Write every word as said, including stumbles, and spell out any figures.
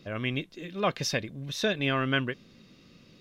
I mean, it, it, like I said, it certainly I remember it